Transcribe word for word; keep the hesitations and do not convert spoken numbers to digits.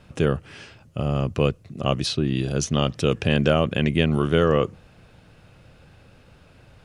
there. Uh, but obviously has not uh, panned out. And again, Rivera